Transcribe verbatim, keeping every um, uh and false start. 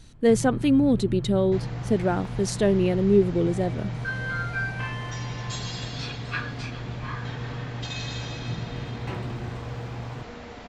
"There's something more to be told," said Ralph, as stony and immovable as ever.